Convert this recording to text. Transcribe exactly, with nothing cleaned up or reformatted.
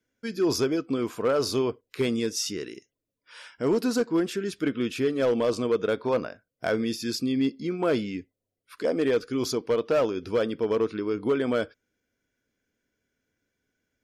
Видел заветную фразу «конец серии». Вот и закончились приключения алмазного дракона, а вместе с ними и мои. В камере открылся портал, и два неповоротливых голема